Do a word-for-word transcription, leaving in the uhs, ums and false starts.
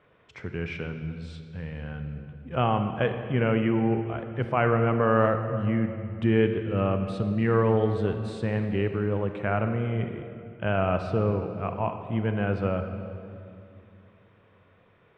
traditions, and um, you know, you, if I remember, you did um, some murals at San Gabriel Academy. Uh, so uh, even as a